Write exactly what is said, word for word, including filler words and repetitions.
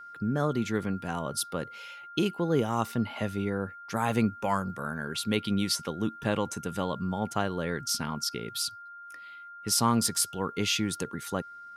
melody-driven ballads, but equally often heavier, driving barn burners, making use of the loop pedal to develop multi-layered soundscapes. His songs explore issues that reflect